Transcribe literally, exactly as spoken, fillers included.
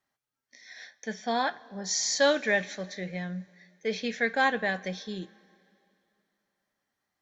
The thought was so dreadful to him that he forgot about the heat.